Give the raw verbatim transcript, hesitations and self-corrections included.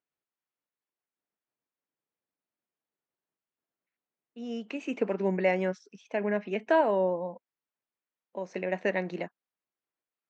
¿Y qué hiciste por tu cumpleaños? ¿Hiciste alguna fiesta o, o celebraste tranquila?